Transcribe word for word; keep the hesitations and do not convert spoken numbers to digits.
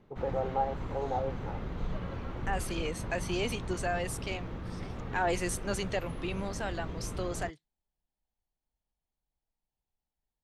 superó al maestro una vez más. Así es, así es, y tú sabes que a veces nos interrumpimos, hablamos todos al